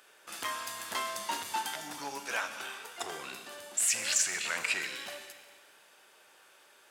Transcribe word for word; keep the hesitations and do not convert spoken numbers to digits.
Puro drama con Circe Rangel.